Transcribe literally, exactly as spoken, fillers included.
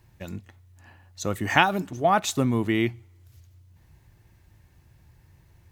So if you haven't watched the movie,